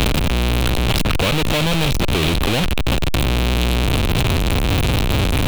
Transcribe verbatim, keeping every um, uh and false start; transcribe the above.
Quando fa una messa pellicola